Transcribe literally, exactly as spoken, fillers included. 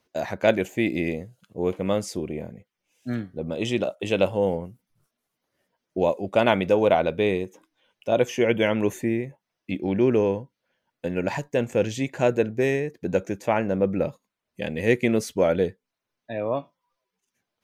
حكى لي رفيقي هو كمان سوري يعني مم. لما اجي ل... اجى لهون و... وكان عم يدور على بيت، بتعرف شو يقعدوا يعملوا فيه؟ يقولوا له انه لحتى نفرجيك هذا البيت بدك تدفع لنا مبلغ، يعني هيك ينصبوا عليه. ايوه